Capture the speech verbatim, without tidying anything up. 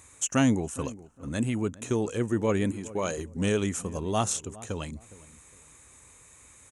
strangle Philip, and then he would kill everybody in his way merely for the lust of killing.